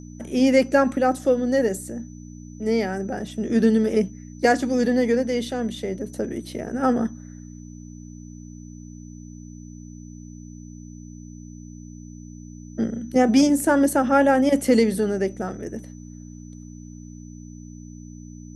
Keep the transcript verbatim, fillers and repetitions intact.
İyi reklam platformu neresi? Ne yani, ben şimdi ürünümü e- gerçi bu ürüne göre değişen bir şeydir tabii ki yani, ama hı. Ya bir insan mesela hala niye televizyona reklam verir?